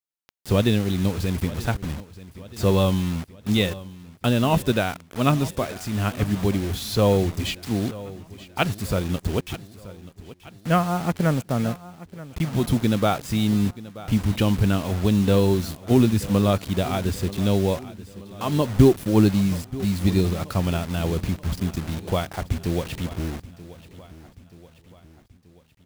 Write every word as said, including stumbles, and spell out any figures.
So I didn't really notice anything was happening. So um yeah, and then after that, when I just started seeing how everybody was so distraught, I just decided not to watch it. No, I, I can understand that. People talking about seeing people jumping out of windows, all of this malarkey that I just said, you know what, I'm not built for all of these these videos that are coming out now where people seem to be quite happy to watch people